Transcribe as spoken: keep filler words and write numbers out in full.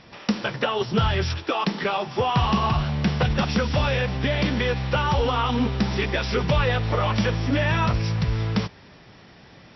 Тогда узнаешь, кто кого. Тогда живое бей металлом, тебе живое прочит смерть.